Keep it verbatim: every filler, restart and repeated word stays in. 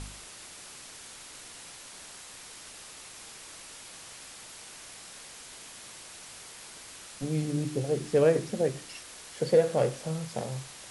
Oui, oui, c'est vrai, c'est vrai, c'est vrai. Je suis assez d'accord avec ça, ça.